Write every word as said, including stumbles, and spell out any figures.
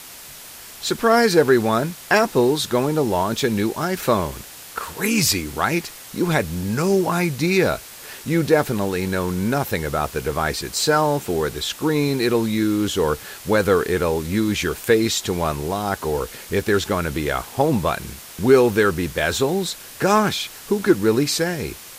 Surprise everyone! Apple's going to launch a new iPhone. Crazy, right? You had no idea. You definitely know nothing about the device itself, or the screen it'll use, or whether it'll use your face to unlock, or if there's going to be a home button. Will there be bezels? Gosh, who could really say?